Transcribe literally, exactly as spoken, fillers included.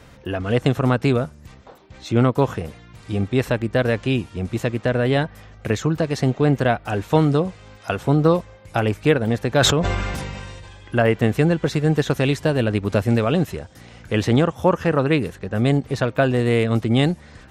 la maleza informativa, si uno coge y empieza a quitar de aquí y empieza a quitar de allá, resulta que se encuentra al fondo, al fondo, a la izquierda en este caso, la detención del presidente socialista de la Diputación de Valencia, el señor Jorge Rodríguez, que también es alcalde de Ontinyent,